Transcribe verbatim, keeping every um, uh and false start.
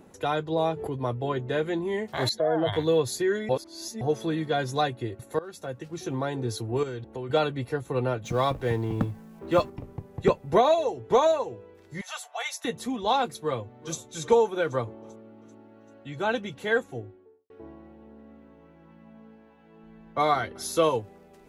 Skyblock with my boy Devin here. We're starting up a little series. Hopefully you guys like it. First, I think we should mine this wood, but we gotta be careful to not drop any. Yo, yo, bro, bro, you just wasted two logs, bro. Just, just go over there, bro. You gotta be careful. All right, so